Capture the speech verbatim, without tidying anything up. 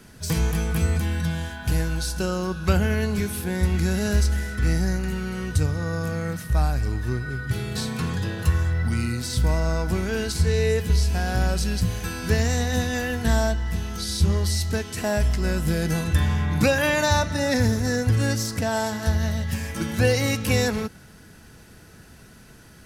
Can still burn your fingers, indoor fireworks. We swore we're safe as houses. They're not so spectacular. They don't burn up in the sky, but they can